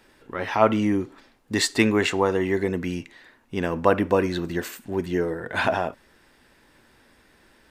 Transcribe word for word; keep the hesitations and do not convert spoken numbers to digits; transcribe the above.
right? How do you distinguish whether you're going to be, you know, buddy buddies with your with your uh,